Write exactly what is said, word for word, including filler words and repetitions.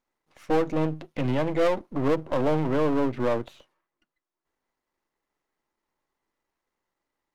Fortland and Yango grew up along railroad routes.